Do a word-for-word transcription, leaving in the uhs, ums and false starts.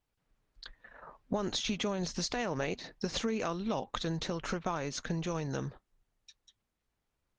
Once she joins the stalemate, the three are locked until Trevise can join them.